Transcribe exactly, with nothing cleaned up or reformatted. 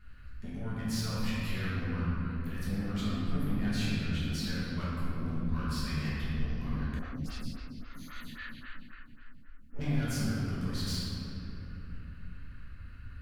The org itself should care more that its owners are improving as shooters instead of what cool words they get to pull on their guns. I think that's some of the places